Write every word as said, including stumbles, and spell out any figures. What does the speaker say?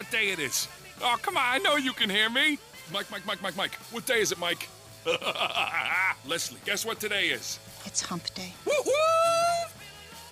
What day it is? Oh, come on, I know you can hear me. Mike, Mike, Mike, Mike, Mike. What day is it, Mike? Leslie, guess what today is? It's hump day. Woo-hoo!